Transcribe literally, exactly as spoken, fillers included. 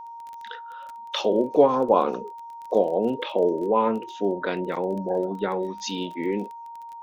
土瓜灣廣濤灣附近有無幼稚園？